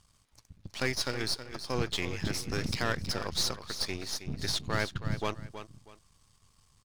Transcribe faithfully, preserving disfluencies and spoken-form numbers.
Plato's Apology has the character of Socrates described one